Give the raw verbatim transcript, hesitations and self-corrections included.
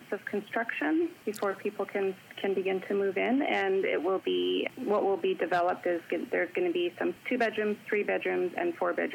of construction before people can can begin to move in, and it will be what will be developed is there's going to be some two bedrooms, three bedrooms, and four bedrooms.